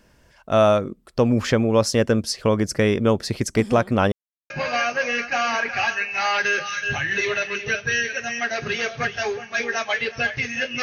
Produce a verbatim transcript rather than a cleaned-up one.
k tomu všemu vlastně ten psychologický nebo psychický tlak na ně.